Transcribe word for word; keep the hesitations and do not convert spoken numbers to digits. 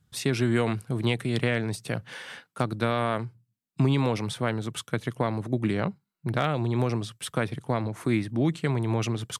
все живем в некой реальности, когда мы не можем с вами запускать рекламу в Гугле, да, мы не можем запускать рекламу в Фейсбуке, мы не можем запускать